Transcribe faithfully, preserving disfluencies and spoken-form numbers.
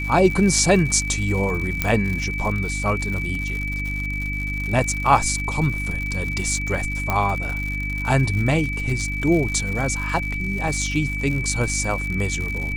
I consent to your revenge upon the Sultan of Egypt. Let us comfort a distressed father, and make his daughter as happy as she thinks herself miserable.